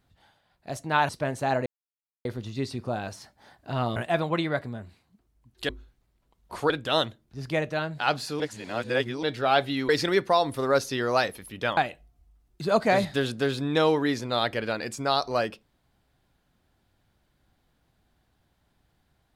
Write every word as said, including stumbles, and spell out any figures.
That's not a spend Saturday for jiu-jitsu class. Um, Evan, what do you recommend? Get it done. Just get it done? Absolutely. No, it's going to drive you. It's going to be a problem for the rest of your life if you don't. Right. Okay. There's, there's there's no reason to not get it done. It's not like